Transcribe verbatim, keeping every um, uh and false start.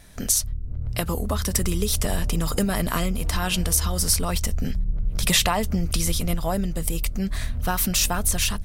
Er beobachtete die Lichter, die noch immer in allen Etagen des Hauses leuchteten. Die Gestalten, die sich in den Räumen bewegten, warfen schwarze Schatten